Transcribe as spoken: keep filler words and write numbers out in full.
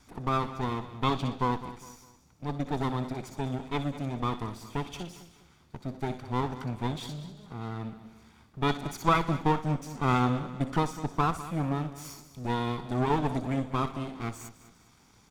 about uh, Belgian politics. Not because I want to explain you everything about our structures, that would take all the convention, um, but it's quite important um, because the past few months, the, the role of the Green Party has